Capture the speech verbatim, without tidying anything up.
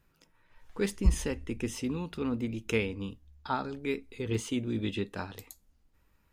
Questi insetti che si nutrono di licheni, alghe e residui vegetali.